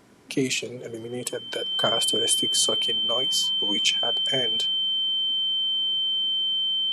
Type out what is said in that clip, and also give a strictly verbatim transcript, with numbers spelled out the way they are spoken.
Cation eliminated the characteristic sucking noise, which had end.